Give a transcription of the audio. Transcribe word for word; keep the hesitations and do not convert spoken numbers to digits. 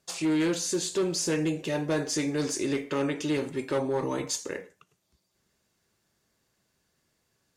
few years, systems sending CAN band signals electronically have become more widespread.